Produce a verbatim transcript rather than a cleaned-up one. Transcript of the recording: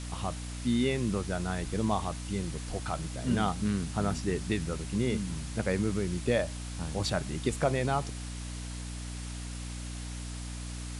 ハッピーエンドじゃないけど、まあハッピーエンドとかみたいな話で出てた時に、うんうん、なんか エムブイ 見て、はい、おしゃれでいけすかねえなと